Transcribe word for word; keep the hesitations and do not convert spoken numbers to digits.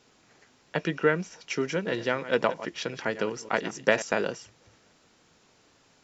Epigram's children and young adult fiction titles are its best sellers.